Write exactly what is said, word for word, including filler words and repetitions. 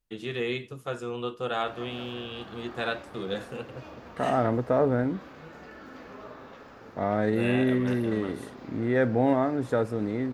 direito, fazendo um doutorado em, em literatura, Caramba, tá vendo? né? É, ma- é Aí, mais. e é bom lá nos Estados Unidos.